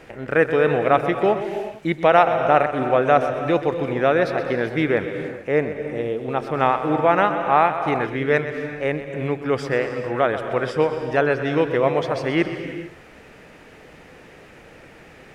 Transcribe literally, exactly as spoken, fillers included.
reto demográfico y para dar igualdad de oportunidades a quienes viven en eh, una zona urbana a quienes viven en núcleos eh, rurales. Por eso ya les digo que vamos a seguir